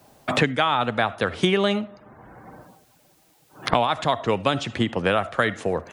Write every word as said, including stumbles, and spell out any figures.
to God about their healing. Oh, I've talked to a bunch of people that I've prayed for,